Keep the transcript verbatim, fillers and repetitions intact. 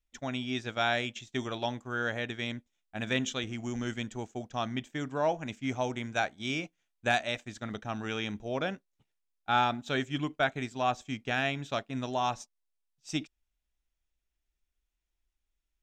twenty years of age. He's still got a long career ahead of him. And eventually he will move into a full-time midfield role. And if you hold him that year, that F is going to become really important. Um, so if you look back at his last few games, like in the last six